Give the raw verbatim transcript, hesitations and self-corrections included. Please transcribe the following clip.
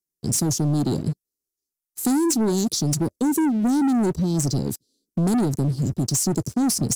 on social media. Fans' reactions were overwhelmingly positive, many of them happy to see the closeness